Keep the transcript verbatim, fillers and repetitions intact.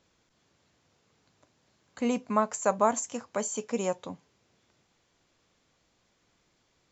клип макса барских по секрету